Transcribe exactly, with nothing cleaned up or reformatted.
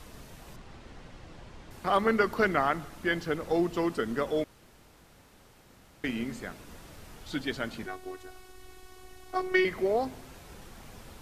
他们的困难变成欧洲整个欧会影响世界上其他国家。那美国